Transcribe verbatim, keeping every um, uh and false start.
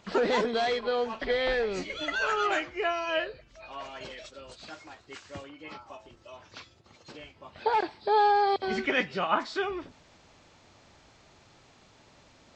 I don't care. Oh my god. Oh yeah, bro. Suck my dick, bro. You're getting fucking doxxed. You're getting fucking doxxed. He's gonna dox him?